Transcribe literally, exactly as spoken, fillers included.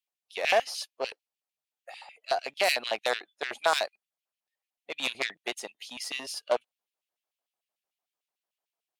guess, but uh, again, like there, there's not. Maybe you hear bits and pieces of